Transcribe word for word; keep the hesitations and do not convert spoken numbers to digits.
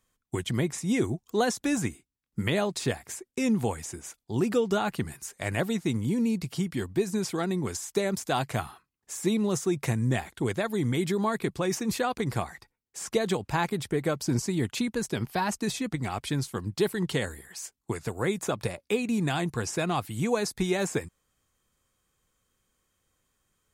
which makes you less busy. Mail checks, invoices, legal documents, and everything you need to keep your business running with Stamps dot com. Seamlessly connect with every major marketplace and shopping cart. Schedule package pickups and see your cheapest and fastest shipping options from different carriers, with rates up to eighty-nine percent off U S P S and